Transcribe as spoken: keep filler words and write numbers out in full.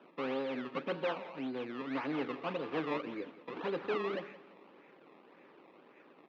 تتبع المعنية بالأمر غير مرئية. الحالة الثانية